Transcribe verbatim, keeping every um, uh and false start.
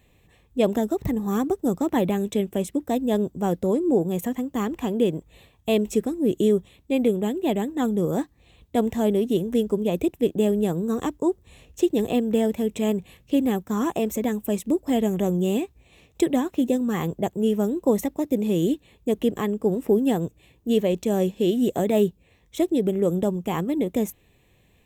Giọng ca gốc Thanh Hóa bất ngờ có bài đăng trên Facebook cá nhân vào tối muộn ngày sáu tháng tám khẳng định em chưa có người yêu nên đừng đoán già đoán non nữa. Đồng thời, nữ diễn viên cũng giải thích việc đeo nhẫn ngón áp út. Chiếc nhẫn em đeo theo trend, khi nào có em sẽ đăng Facebook khoe rần rần nhé. Trước đó, khi dân mạng đặt nghi vấn cô sắp có tin hỷ, Nhật Kim Anh cũng phủ nhận. Gì vậy trời, hỷ gì ở đây? Rất nhiều bình luận đồng cảm với nữ ca sĩ.